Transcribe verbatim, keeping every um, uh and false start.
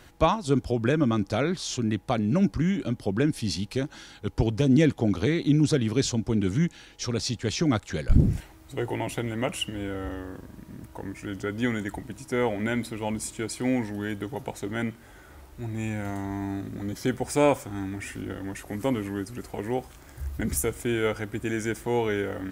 pas un problème mental, ce n'est pas non plus un problème physique. Pour Daniel Congré, il nous a livré son point de vue sur la situation actuelle. C'est vrai qu'on enchaîne les matchs, mais euh, comme je l'ai déjà dit, on est des compétiteurs, on aime ce genre de situation, jouer deux fois par semaine, on est, euh, on est fait pour ça. Enfin, moi, je suis, moi je suis content de jouer tous les trois jours, même si ça fait répéter les efforts et, euh,